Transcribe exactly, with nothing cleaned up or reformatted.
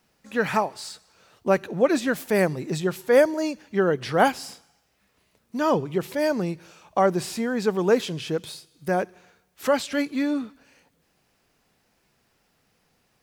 your house? Like, what is your family? Is your family your address? No, your family are the series of relationships that frustrate you